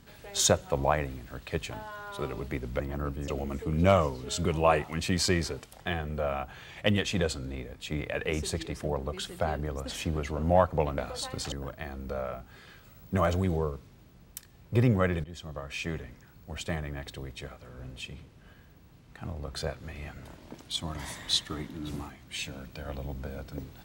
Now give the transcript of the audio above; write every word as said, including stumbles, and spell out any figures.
set the lighting in her kitchen so that it would be the best interview. A woman who knows good light when she sees it, and uh, and yet she doesn't need it. She, at age sixty-four, looks fabulous. She was remarkable in this. This is, and uh, you know, as we were getting ready to do some of our shooting, we're standing next to each other, and she kind of looks at me and sort of straightens my shirt there a little bit, and